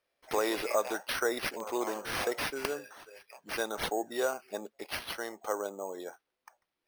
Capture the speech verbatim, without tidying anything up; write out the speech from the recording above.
Plays other traits including sexism, xenophobia, and extreme paranoia.